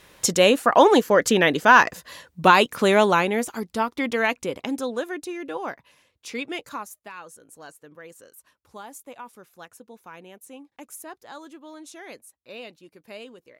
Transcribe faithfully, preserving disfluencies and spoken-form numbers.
Today, for only fourteen ninety-five, Byte Clear aligners are doctor-directed and delivered to your door. Treatment costs thousands less than braces. Plus, they offer flexible financing, accept eligible insurance, and you can pay with your